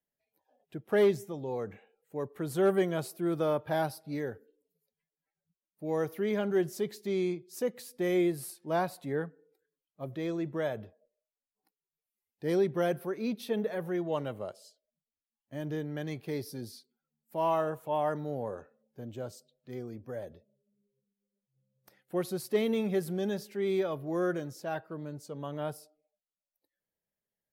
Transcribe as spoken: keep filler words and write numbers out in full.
to praise the Lord for preserving us through the past year. For three hundred sixty-six days last year of daily bread. Daily bread for each and every one of us. And in many cases, far, far more than just daily bread. For sustaining His ministry of word and sacraments among us.